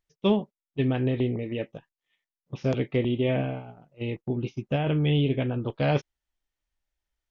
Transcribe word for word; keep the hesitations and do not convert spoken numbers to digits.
esto de manera inmediata. O sea, requeriría eh, publicitarme, ir ganando casa